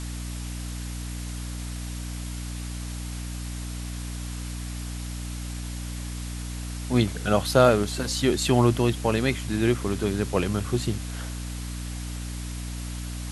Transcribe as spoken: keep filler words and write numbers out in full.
Oui, alors ça, heu, ça si, heu, si on l'autorise pour les mecs, je suis désolé, il faut l'autoriser pour les meufs aussi.